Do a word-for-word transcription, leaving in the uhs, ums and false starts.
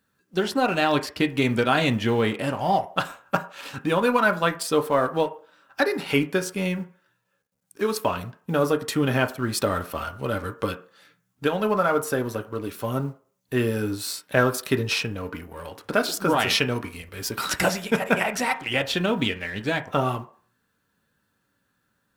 There's not an Alex Kidd game that I enjoy at all. The only one I've liked so far, well, I didn't hate this game. It was fine. You know, it was like a two and a half, three star out of five, whatever. But the only one that I would say was like really fun is Alex Kidd in Shinobi World. But that's just because right. it's a Shinobi game, basically. Because yeah, yeah, exactly. You had Shinobi in there, exactly. Um,